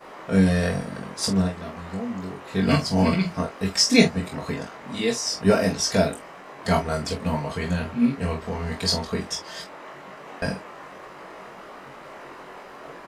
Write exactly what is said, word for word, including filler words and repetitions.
Eh, sådana här gamla John Doe-killar mm. som har, har extremt mycket maskiner. Yes. Jag älskar gamla entreprenadmaskiner. Mm. Jag håller på med mycket sånt skit. Eh,